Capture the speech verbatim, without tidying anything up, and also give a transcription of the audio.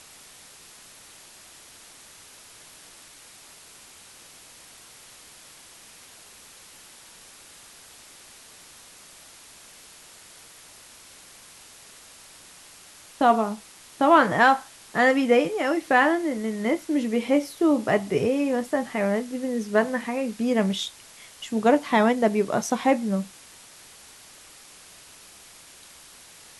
طبعا. طبعا اه. انا بيضايقني قوي فعلا ان الناس مش بيحسوا بقد ايه مثلا الحيوانات دي بالنسبه لنا حاجه كبيره، مش مش مجرد حيوان، ده بيبقى صاحبنا.